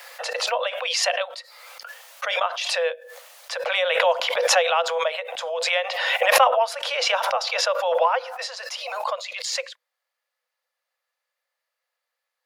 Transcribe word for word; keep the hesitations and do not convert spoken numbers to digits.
It's not like we set out pre-match to, to play like, oh, keep it tight, lads, we may hit them towards the end. And if that was the case, you have to ask yourself, well, why? This is a team who conceded six